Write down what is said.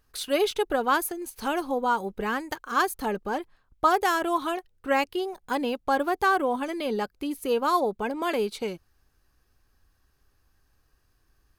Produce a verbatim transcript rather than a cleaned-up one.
શ્રેષ્ઠ પ્રવાસન સ્થળ હોવા ઉપરાંત આ સ્થળ પર પદઆરોહણ, ટ્રેકિંગ અને પર્વતારોહણને લગતી સેવાઓ પણ મળે છે.